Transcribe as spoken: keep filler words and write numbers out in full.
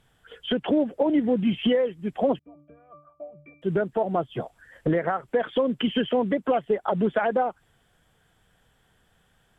se trouve au niveau du siège du transporteur d'information. Les rares personnes qui se sont déplacées à Bou Saada